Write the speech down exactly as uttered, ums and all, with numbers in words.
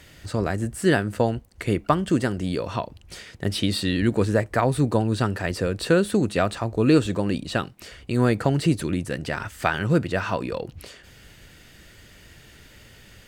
说来自自然风可以帮助降低油耗。那其实如果是在高速公路上开车，车速只要超过六十公里以上，因为空气阻力增加，反而会比较耗油。